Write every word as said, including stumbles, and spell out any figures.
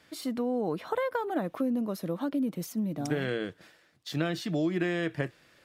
씨도 혈액암을 앓고 있는 것으로 확인이 됐습니다. 네, 지난 십오일에 배